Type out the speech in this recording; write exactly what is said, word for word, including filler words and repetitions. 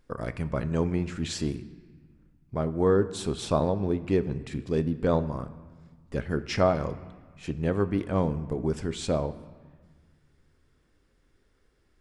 for I can by no means recede my word so solemnly given to Lady Belmont, that her child should never be owned but with herself,